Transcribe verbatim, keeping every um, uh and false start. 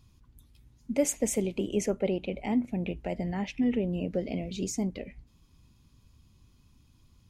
This facility is operated and funded by the National Renewable Energy Center.